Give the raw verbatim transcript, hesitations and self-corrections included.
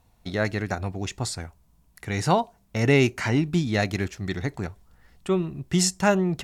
이야기를 나눠보고 싶었어요. 그래서 엘에이 갈비 이야기를 준비를 했고요. 좀 비슷한